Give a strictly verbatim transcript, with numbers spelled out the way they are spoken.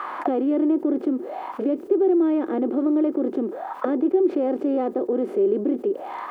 കരിയറിനെ കുറിച്ചും വ്യക്തിപരമായ അനുഭവങ്ങളെക്കുറിച്ചും അധികം ഷെയർ ചെയ്യാത്ത ഒരു സെലിബ്രിറ്റി